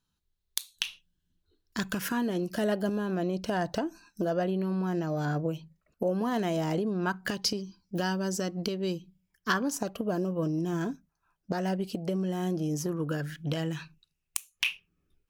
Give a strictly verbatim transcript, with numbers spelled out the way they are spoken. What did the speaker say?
Akafaananyi kalaga maama ne taata nga balina omwana waabwe. Omwana y'ali mu makkati g'abazadde be. Abasatu bano bonna balabikidde mu langi nzirugavu ddala.